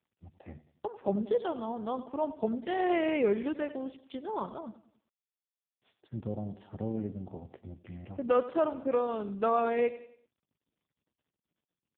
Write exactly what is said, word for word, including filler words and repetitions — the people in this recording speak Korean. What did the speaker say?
못해. 그럼 범죄잖아. 난 그런 범죄에 연루되고 싶지는 않아. 좀 너랑 잘 어울리는 것 같은 느낌이라. 너처럼 그런 너의